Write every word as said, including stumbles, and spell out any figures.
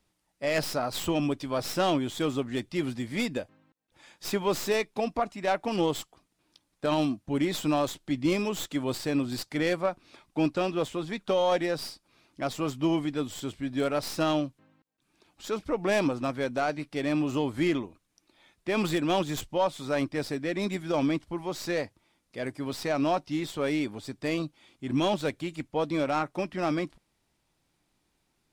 essa a sua motivação e os seus objetivos de vida, se você compartilhar conosco. Então, por isso nós pedimos que você nos escreva contando as suas vitórias, as suas dúvidas, os seus pedidos de oração, os seus problemas. Na verdade, queremos ouvi-lo. Temos irmãos dispostos a interceder individualmente por você. Quero que você anote isso aí. Você tem irmãos aqui que podem orar continuamente